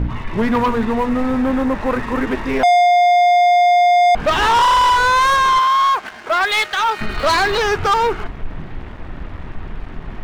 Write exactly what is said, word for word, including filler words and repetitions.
Güey, no mames, no mames, no, no, no, no, corre, corre, vete. ¡Ah! ¡Raulito! ¡Raulito!